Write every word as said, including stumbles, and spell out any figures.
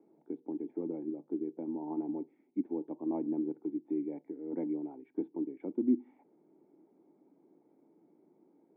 központja, hogy földrajzilag középen van, hanem hogy itt voltak a nagy nemzetközi cégek, regionális központja, stb.